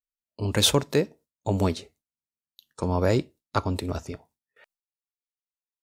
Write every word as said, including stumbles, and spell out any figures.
un resorte o muelle, como veis a continuación.